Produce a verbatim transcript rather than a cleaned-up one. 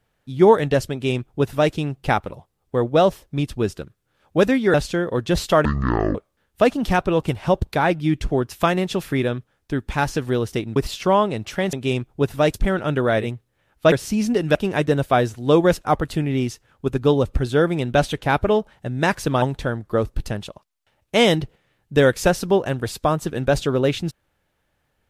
your investment game with Viking Capital, where wealth meets wisdom. Whether you're an investor or just starting out, Viking Capital can help guide you towards financial freedom through passive real estate. With strong and transparent game with Viking's parent underwriting, Viking's seasoned investing identifies low-risk opportunities with the goal of preserving investor capital and maximizing long-term growth potential. And their accessible and responsive investor relations